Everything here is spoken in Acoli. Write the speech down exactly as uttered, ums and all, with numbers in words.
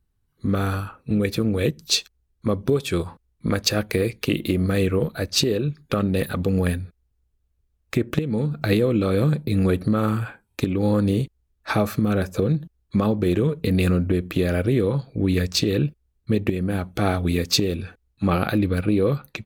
ma ngweco ngwec maboco macake ki i mairo acel tonne abungwen. Kiplimo aye oloyo i ngwec ma kilwongo ni half marathon ma obedo i nino dwe piero aryo wi acel me dwe me apar wi acel mwaka alip aryo ki